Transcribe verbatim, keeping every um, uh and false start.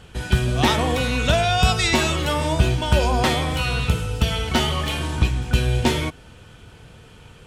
I don't love you no more.